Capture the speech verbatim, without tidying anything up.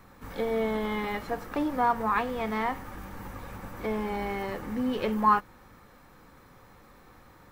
ففي قيمة معينة بالماركة.